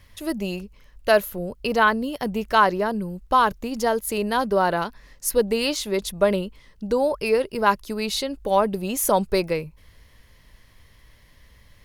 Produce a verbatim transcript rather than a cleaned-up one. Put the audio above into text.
ਵਿਸ਼ਵ ਦੀ ਤਰਫੋਂ ਇਰਾਨੀ ਅਧਿਕਾਰੀਆਂ ਨੂੰ ਭਾਰਤੀ ਜਲ ਸੈਨਾ ਦੁਆਰਾ ਸਵਦੇਸ਼ ਵਿੱਚ ਬਣੇ ਦੋ ਏਅਰ ਇਵੈਕੂਏਸ਼ਨ ਪੌਡ ਵੀ ਸੌਂਪੇ ਗਏ।